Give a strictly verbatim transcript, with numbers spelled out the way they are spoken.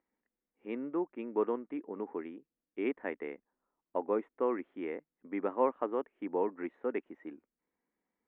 হিন্দু কিংবদন্তি অনুসৰি এই ঠাইতে অগস্ত্য ঋষিয়ে বিবাহৰ সাজত শিৱৰ দৃশ্য দেখিছিল।